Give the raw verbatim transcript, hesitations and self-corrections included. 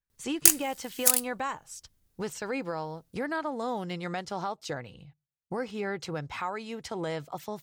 so you can get to feeling your best. With Cerebral, you're not alone in your mental health journey. We're here to empower you to live a fulfilled